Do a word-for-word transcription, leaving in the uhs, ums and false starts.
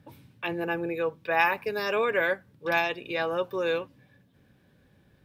and then I'm going to go back in that order, red, yellow, blue,